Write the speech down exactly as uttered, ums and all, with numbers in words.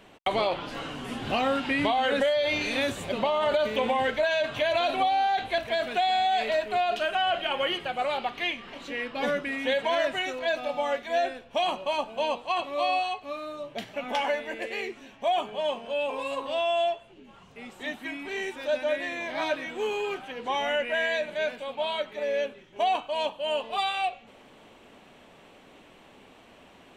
How about Barbie? Barbie! Escobar, Escobar, Greg, que era nueva, que te esté, entonces no, mi abuelita, perdón, aquí. Che Barbie, Che Barbie, Escobar, Greg, ho, ho, ho, ho, ho. Barbie, ho, ho, ho, ho, ho. Y si pizza te diga ningún, Che Barbie, Escobar, Greg, ho, ho, ho, ho.